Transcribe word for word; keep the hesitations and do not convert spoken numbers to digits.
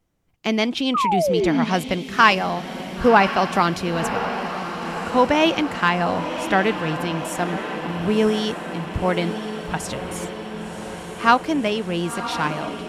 And then she introduced me to her husband, Kyle, who I felt drawn to as well. Kobe and Kyle started raising some really important questions. How can they raise a child